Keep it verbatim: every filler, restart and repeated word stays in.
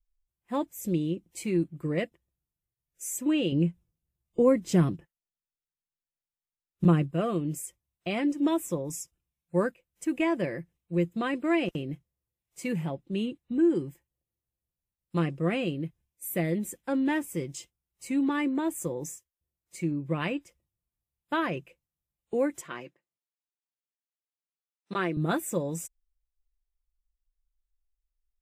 helps me to grip, swing, or jump. My bones and muscles work together with my brain to help me move. My brain sends a message to my muscles to write, bike, or type. My muscles